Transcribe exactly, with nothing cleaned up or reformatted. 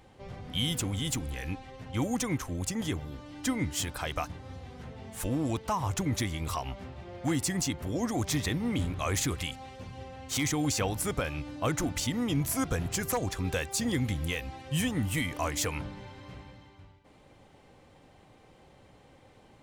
一九一九年，邮政储金业务正式开办，服务大众之银行，为经济薄弱之人民而设立，吸收小资本而助平民资本之造成的经营理念孕育而生。